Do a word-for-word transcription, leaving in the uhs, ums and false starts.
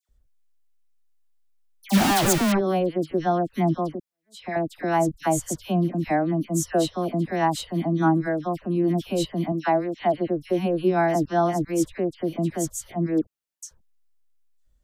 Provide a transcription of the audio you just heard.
Skill-related developmental disorders characterized by sustained impairment in social interaction and nonverbal communication and by repetitive behavior as well as restricted interests and routines.